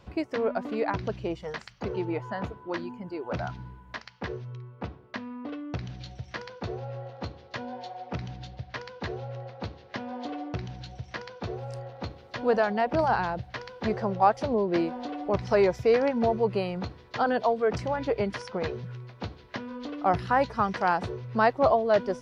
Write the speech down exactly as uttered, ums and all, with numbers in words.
walk you through a few applications to give you a sense of what you can do with them. With our Nebula app, you can watch a movie or play your favorite mobile game on an over two hundred inch screen. Our high-contrast micro OLED display